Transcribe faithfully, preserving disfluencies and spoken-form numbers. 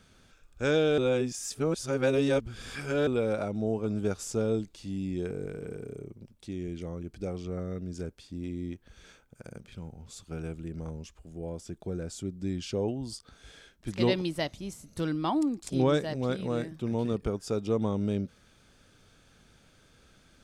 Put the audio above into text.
Euh, Siphon serait valable. L'amour universel qui, euh, qui est genre, il n'y a plus d'argent, mis à pied. Euh, puis on, on se relève les manches pour voir c'est quoi la suite des choses. Puis Parce que là, mise à pied, c'est tout le monde qui est ouais, mis à ouais, pied. Oui, ouais. Tout le monde a perdu sa job en même temps.